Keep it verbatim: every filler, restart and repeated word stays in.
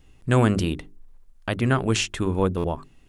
No, indeed. I do not wish to avoid the walk.